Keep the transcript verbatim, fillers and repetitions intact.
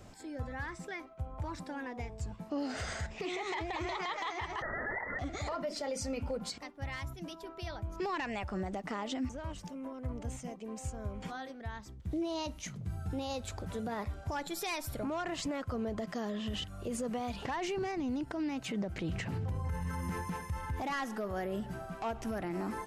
i odrasle, poštovana deco. Obećali su mi kuće. Kad porastem, bit ću pilot. Moram nekome da kažem. Zašto moram da sedim sam? Volim raspust. Neću. Neću kod zubara. Hoću sestru. Moraš nekome da kažeš. Izaberi. Kaži meni, nikom neću da pričam. Razgovori. Otvoreno.